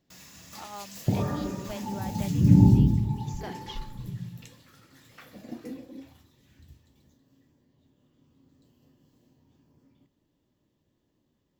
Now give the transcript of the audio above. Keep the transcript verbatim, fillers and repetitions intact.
um, any when you are delegating research.